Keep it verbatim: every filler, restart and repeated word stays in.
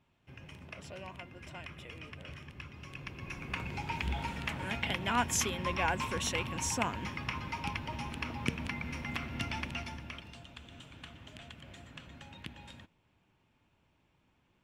Plus, I don't have the time to either. I cannot see in the God's forsaken sun.